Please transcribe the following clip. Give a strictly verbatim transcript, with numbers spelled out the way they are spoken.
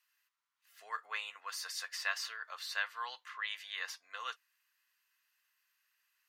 Fort Wayne was the successor of several previous military